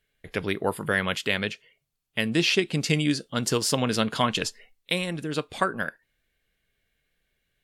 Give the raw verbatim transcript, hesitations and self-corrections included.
effectively or for very much damage. And this shit continues until someone is unconscious. And there's a partner.